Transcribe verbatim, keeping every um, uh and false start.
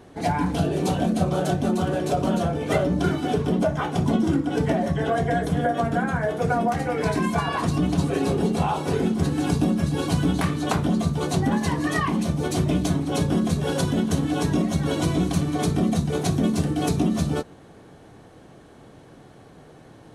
Que no hay que decirle más nada, esto es una vaina organizada.